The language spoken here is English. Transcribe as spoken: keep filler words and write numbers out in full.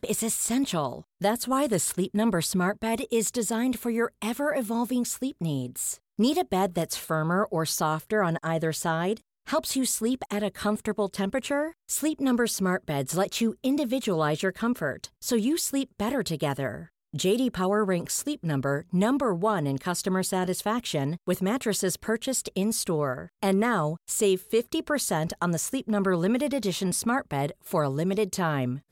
is essential. That's why the Sleep Number Smart Bed is designed for your ever-evolving sleep needs. Need a bed that's firmer or softer on either side? Helps you sleep at a comfortable temperature? Sleep Number Smart Beds let you individualize your comfort, so you sleep better together. J D Power ranks Sleep Number number one in customer satisfaction with mattresses purchased in-store. And now, save fifty percent on the Sleep Number Limited Edition Smart Bed for a limited time.